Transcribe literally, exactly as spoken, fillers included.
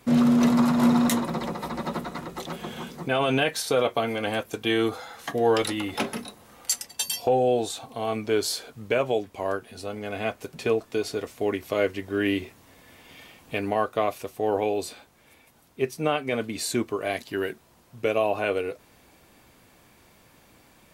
Now the next setup I'm going to have to do for the holes on this beveled part is I'm going to have to tilt this at a forty-five degree and mark off the four holes. It's not going to be super accurate, but I'll have it